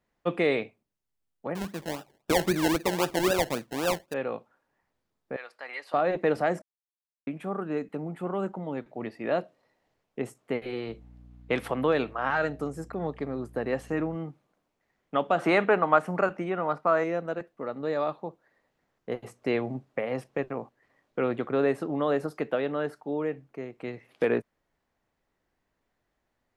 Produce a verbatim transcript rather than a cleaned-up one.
que, bueno, pues, eh, yo le tengo fobia a las alturas, pero, pero estaría suave. Pero, ¿sabes? Un chorro de, tengo un chorro de como de curiosidad. Este, el fondo del mar, entonces como que me gustaría hacer un, no para siempre, nomás un ratillo, nomás para ir a andar explorando ahí abajo, este, un pez, pero, pero yo creo de eso, uno de esos que todavía no descubren, que, que, pero es